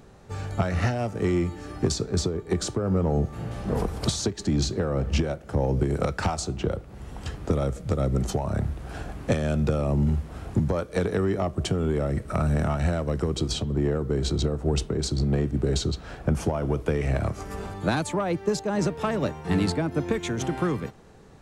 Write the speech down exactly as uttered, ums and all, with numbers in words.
I have a, it's a, it's a experimental sixties era jet called the uh, Casa jet that I've, that I've been flying. And, um, but at every opportunity I, I, I have, I go to some of the air bases, Air Force bases and Navy bases, and fly what they have. That's right, this guy's a pilot, and he's got the pictures to prove it.